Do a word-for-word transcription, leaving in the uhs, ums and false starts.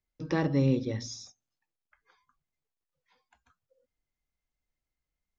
disfrutar de ellas.